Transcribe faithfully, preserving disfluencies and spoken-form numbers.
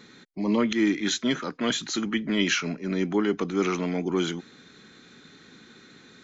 Многие из них относятся к беднейшим и наиболее подверженным угрозе